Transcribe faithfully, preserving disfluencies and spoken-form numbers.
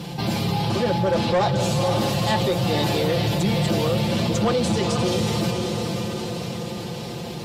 We're going to put a butt epic in here. Dude Tour twenty sixteen.